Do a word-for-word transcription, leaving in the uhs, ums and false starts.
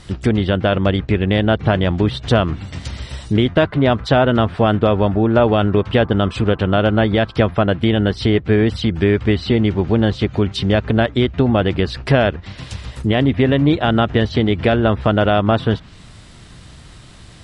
toy ny gendarmerie pirenena tany Ambositra. Mitaky ny ampitsarana amin'ny foandoavam-bola ho an'ireo mpiadana amin'ny soratra anarana hiatrika amin'ny fanadinana C E P E sy B E P C ny vovonana sekoly tsy miakina eto Madagasikara. Ny any ivelany anampy an'i Senegal amin'ny fanaraha-maso